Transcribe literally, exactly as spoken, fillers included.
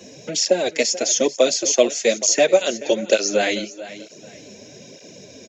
Aquesta sopa se sol fer amb ceba en comptes d'all.